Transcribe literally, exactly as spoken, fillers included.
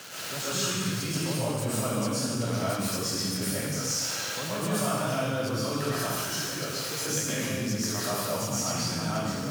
Das stimmt, diese Vorwürfe von uns sind wahrscheinlich aus diesem Gefängnis. Und wir haben eine besondere Kraft gespürt. Es ist Menschen, die diese Kraft aufzeichnen haben.